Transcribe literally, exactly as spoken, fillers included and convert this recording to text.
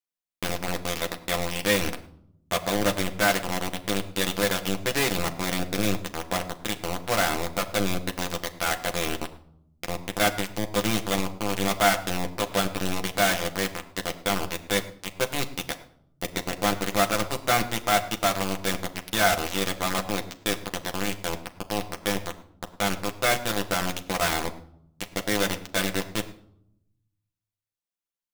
come quella che stiamo vivendo. Fa paura pensare che una religione sia di guerra di infedeli, ma coerentemente con quanto scritto nel Corano è esattamente quello che sta accadendo. Non si tratta il punto di Islam solo di una parte non so quanto minoritaria ripeto che facciamo di effetti di statistica, perché per quanto riguarda la sostanza i fatti parlano sempre più chiaro. Ieri Palmatone ha detto che terrorista non sottoposto senza sostanza ostaccia all'esame di Corano. Si sapeva recitare i versetti